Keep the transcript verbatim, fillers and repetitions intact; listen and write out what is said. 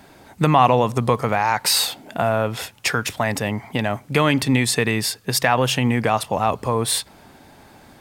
the model of the book of Acts of church planting, you know, going to new cities, establishing new gospel outposts,